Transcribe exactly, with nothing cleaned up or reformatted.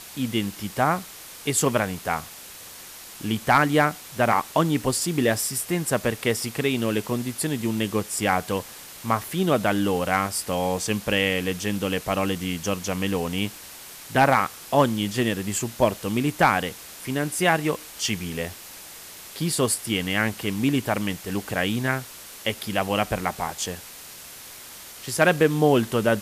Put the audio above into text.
identità e sovranità. L'Italia darà ogni possibile assistenza perché si creino le condizioni di un negoziato, ma fino ad allora, sto sempre leggendo le parole di Giorgia Meloni, darà ogni genere di supporto militare, finanziario, civile. Chi sostiene anche militarmente l'Ucraina è chi lavora per la pace. Ci sarebbe molto da